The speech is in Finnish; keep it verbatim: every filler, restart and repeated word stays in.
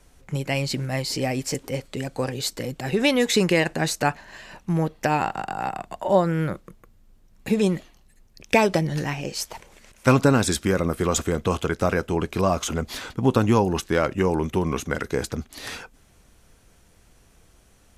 niitä ensimmäisiä itse tehtyjä koristeita. Hyvin yksinkertaista, mutta on hyvin käytännönläheistä. Täällä on tänään siis vieraana filosofian tohtori Tarja Tuulikki-Laaksonen. Me puhutaan joulusta ja joulun tunnusmerkeistä.